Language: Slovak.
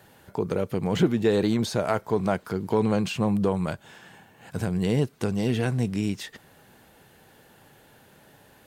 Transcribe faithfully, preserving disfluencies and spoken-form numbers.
Ako drape môže byť aj rímsa ako na konvenčnom dome. A tam nie je, to nie je žiadny gíč.